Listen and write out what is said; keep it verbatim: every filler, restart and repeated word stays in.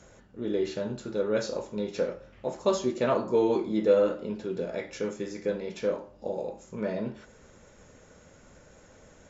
relation to the rest of nature. Of course we cannot go either into the actual physical nature of man